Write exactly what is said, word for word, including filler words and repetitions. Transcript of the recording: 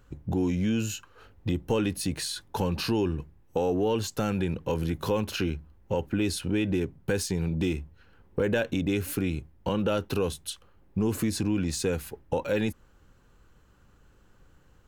go use the politics, control or world standing of the country or place where the person dey, whether e dey free, under trust, no fit rule itself or any